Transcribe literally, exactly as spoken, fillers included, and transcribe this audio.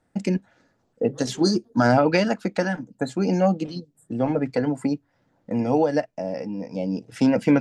لكن التسويق، ما انا جاي لك في الكلام، التسويق النوع الجديد اللي هم بيتكلموا فيه، ان هو لا، ان يعني في في